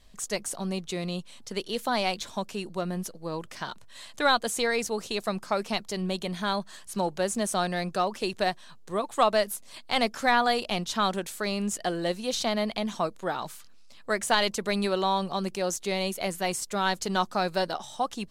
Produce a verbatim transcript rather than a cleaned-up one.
Sticks on their journey to the F I H Hockey Women's World Cup. Throughout the series, we'll hear from co-captain Megan Hull, small business owner and goalkeeper Brooke Roberts, Anna Crowley, and childhood friends Olivia Shannon and Hope Ralph. We're excited to bring you along on the girls' journeys as they strive to knock over the hockey